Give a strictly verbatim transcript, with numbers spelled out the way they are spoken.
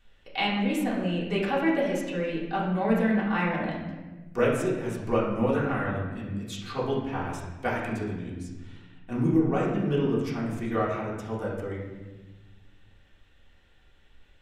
And recently, they covered the history of Northern Ireland. Brexit has brought Northern Ireland and its troubled past back into the news. And we were right in the middle of trying to figure out how to tell that very